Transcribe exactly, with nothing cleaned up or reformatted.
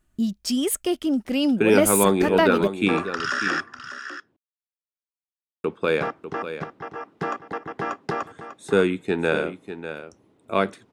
ಈ cheese ಕೇಕಿನ cream ಒಳ್ಳೆ ಸಖತ್ತಾಗಿದೆ. It'll play out. It'll play out. So you can. Uh, you can. Uh, I like to